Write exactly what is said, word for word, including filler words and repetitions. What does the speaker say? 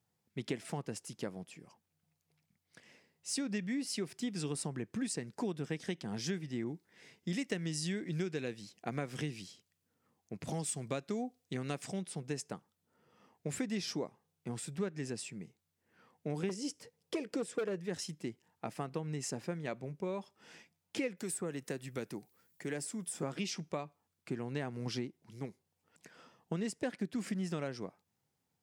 Mais quelle fantastique aventure! Si au début, Sea of Thieves ressemblait plus à une cour de récré qu'à un jeu vidéo, il est à mes yeux une ode à la vie, à ma vraie vie. On prend son bateau et on affronte son destin. On fait des choix et on se doit de les assumer. On résiste quelle que soit l'adversité afin d'emmener sa famille à bon port, quel que soit l'état du bateau, que la soute soit riche ou pas, que l'on ait à manger ou non. On espère que tout finisse dans la joie.